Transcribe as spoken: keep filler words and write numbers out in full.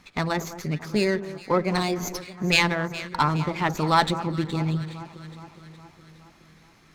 unless it's in a clear, organized manner um, that has a logical beginning.